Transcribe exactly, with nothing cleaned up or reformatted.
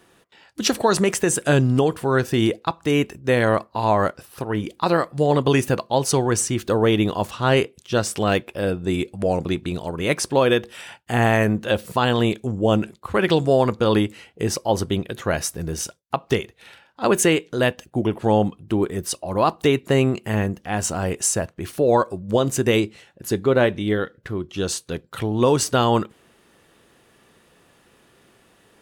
Which of course makes this a noteworthy update. There are three other vulnerabilities that also received a rating of high, just like uh, the vulnerability being already exploited. And uh, finally, one critical vulnerability is also being addressed in this update. I would say let Google Chrome do its auto update thing. And as I said before, once a day, it's a good idea to just uh, close down